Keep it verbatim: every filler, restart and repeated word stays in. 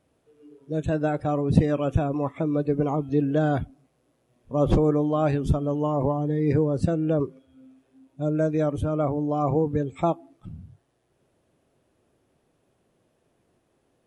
نتذاكر سيرة محمد بن عبد الله رسول الله صلى الله عليه وسلم الذي أرسله الله بالحق